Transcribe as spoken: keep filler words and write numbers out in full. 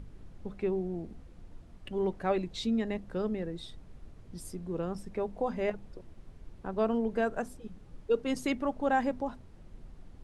porque o, o local ele tinha, né, câmeras de segurança, que é o correto. Agora, um lugar assim, eu pensei em procurar reportagem.